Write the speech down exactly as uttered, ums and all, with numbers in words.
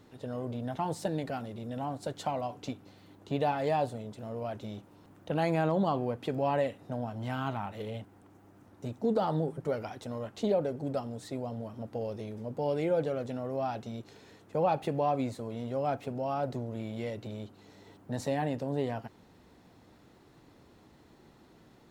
ကျွန်တော်တို့ဒီ၂၀၁၂ကနေဒီ၂၀၁၆လောက်အထိ data အရဆိုရင်ကျွန်တော်တို့ကဒီတနိုင်ငံလုံးမှာကိုပဲဖြစ်ပွားတဲ့နှုန်းကများလာတယ်ဒီကုသမှုအတွက်ကကျွန်တော်တို့ထိရောက်တဲ့ကုသမှုစေဝါမှုကမပေါ်သေးဘူးမပေါ်သေးတော့ကျတော့ကျွန်တော်တို့ကဒီယောဂဖြစ်ပွားပြီဆိုရင်ယောဂဖြစ်ပွားသူတွေရဲ့ဒီ၂၀ကနေ၃၀ရာခိုင်